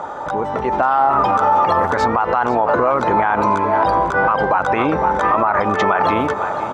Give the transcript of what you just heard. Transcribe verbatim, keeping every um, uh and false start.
Kita berkesempatan ngobrol dengan Pak Bupati Omar Heni Jumadi.